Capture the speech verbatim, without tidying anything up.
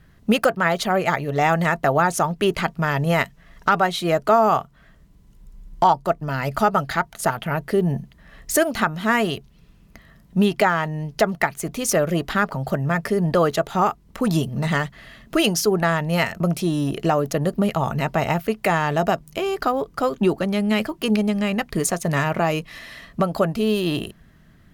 มีกฎหมายชาริอะห์อยู่แล้วนะแต่ว่าสองปีถัดมาเนี่ยอัลบาชีรก็ออกกฎหมายข้อบังคับสาธารณะขึ้นซึ่งทำให้มีการจำกัดสิทธิเสรีภาพของคนมากขึ้นโดยเฉพาะผู้หญิงนะคะผู้หญิงซูดานเนี่ยบางทีเราจะนึกไม่ออกนะไปแอฟริกาแล้วแบบเอ๊ะเขาเขาอยู่กันยังไงเขากินกันยังไงนับถือศาสนาอะไรบางคนที่